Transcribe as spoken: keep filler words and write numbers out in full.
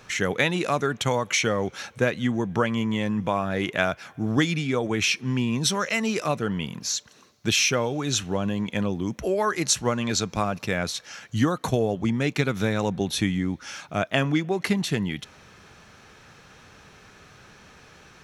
show, any other talk show that you were bringing in by uh, radio-ish means or any other means. The show is running in a loop or it's running as a podcast. Your call, we make it available to you, uh, and we will continue to.